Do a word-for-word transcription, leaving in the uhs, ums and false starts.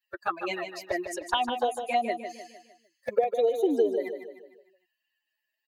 for coming in and spending some time with us again. And congratulations. And